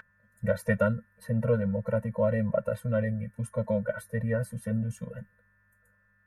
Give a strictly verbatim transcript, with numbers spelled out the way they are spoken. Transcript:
Gaztetan, Zentro Demokratikoaren Batasunaren Gipuzkoako gazteria zuzendu zuen.